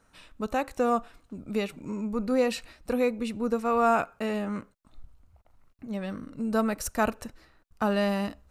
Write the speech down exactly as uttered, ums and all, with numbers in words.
Bo tak to, wiesz, budujesz trochę jakbyś budowała, ym, nie wiem, domek z kart, ale